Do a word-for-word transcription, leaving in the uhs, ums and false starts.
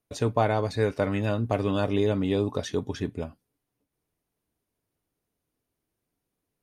El seu pare va ser determinant per donar-li la millor educació possible.